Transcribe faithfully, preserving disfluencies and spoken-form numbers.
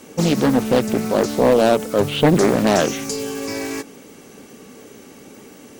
only been affected by fallout of cinder and ash.